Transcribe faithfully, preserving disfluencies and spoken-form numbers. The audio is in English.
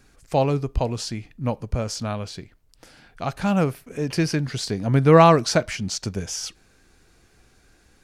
follow the policy, not the personality. I kind of, it is interesting. I mean, there are exceptions to this.